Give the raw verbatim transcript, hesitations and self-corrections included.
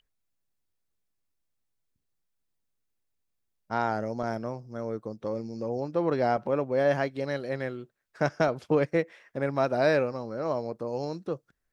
Ah, no, mano, me voy con todo el mundo junto porque ah, pues los voy a dejar aquí en el, en el, pues, en el matadero, no, bueno, vamos todos juntos.